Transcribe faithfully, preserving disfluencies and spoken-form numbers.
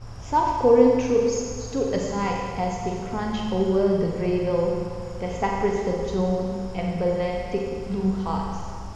South Korean troops stood aside as they crunched over the gravel that separates the zone and Baltic Blue Hearts.